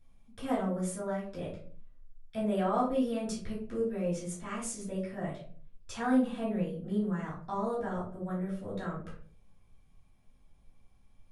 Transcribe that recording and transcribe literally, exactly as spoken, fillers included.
Kettle was selected, and they all began to pick blueberries as fast as they could, telling Henry, meanwhile, all about the wonderful dump.